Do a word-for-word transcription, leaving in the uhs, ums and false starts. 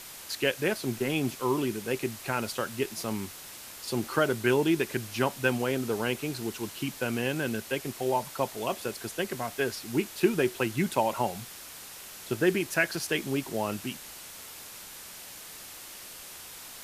they have some games early that they could kind of start getting some some credibility that could jump them way into the rankings, which would keep them in. And if they can pull off a couple upsets, because think about this, week two they play Utah at home. So if they beat Texas State in week one, beat